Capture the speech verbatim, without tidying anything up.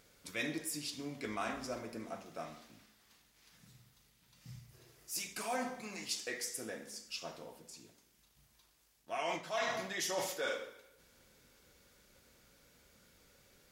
und wendet sich nun gemeinsam mit dem Adjutanten. »Sie konnten nicht, Exzellenz«, schreit der Offizier. »Warum konnten die Schufte?«